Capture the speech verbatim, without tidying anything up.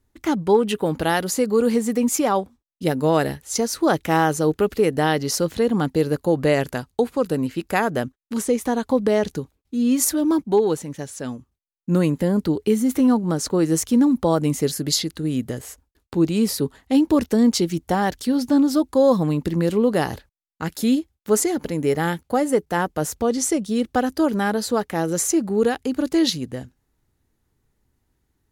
Acabou de comprar o seguro residencial. E agora, se a sua casa ou propriedade sofrer uma perda coberta ou for danificada, você estará coberto. E isso é uma boa sensação. No entanto, existem algumas coisas que não podem ser substituídas. Por isso, é importante evitar que os danos ocorram em primeiro lugar. Aqui, você aprenderá quais etapas pode seguir para tornar a sua casa segura e protegida.